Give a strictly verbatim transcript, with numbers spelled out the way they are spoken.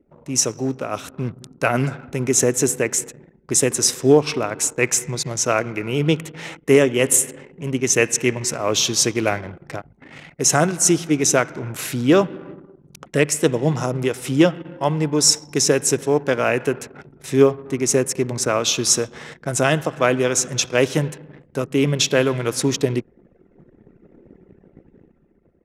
dieser Gutachten dann den Gesetzestext, Gesetzesvorschlagstext, muss man sagen, genehmigt, der jetzt in die Gesetzgebungsausschüsse gelangen kann. Es handelt sich, wie gesagt, um vier Texte. Warum haben wir vier Omnibusgesetze vorbereitet für die Gesetzgebungsausschüsse? Ganz einfach, weil wir es entsprechend der Themenstellung und der Zuständigkeit